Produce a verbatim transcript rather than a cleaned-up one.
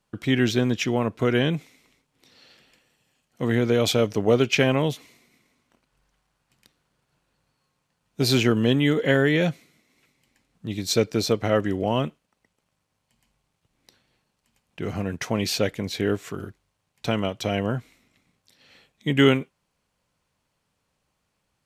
repeaters in that you want to put in. Over here they also have the weather channels. This is your menu area. You can set this up however you want. Do one hundred twenty seconds here for timeout timer. You can do an